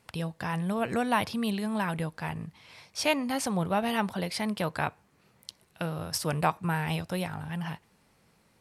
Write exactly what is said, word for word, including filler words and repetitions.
เดียวกันลวดลวดลายที่มีเรื่องราวเดียวกันเช่นถ้าสมมติว่าแพททำคอลเลกชันเกี่ยวกับเอ่อสวนดอกไม้ยกตัวอย่างแล้วกันค่ะ